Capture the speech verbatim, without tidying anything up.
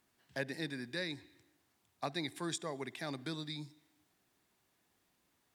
at the end of the day, I think it first starts with accountability